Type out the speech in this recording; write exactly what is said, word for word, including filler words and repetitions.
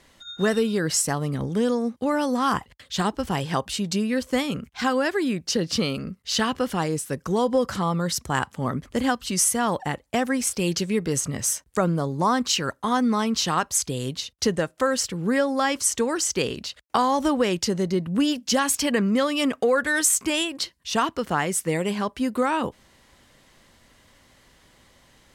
Whether you're selling a little or a lot, Shopify helps you do your thing, however you cha-ching. Shopify is the global commerce platform that helps you sell at every stage of your business. From the launch your online shop stage to the first real-life store stage, all the way to the did we just hit a million orders stage. Shopify's there to help you grow.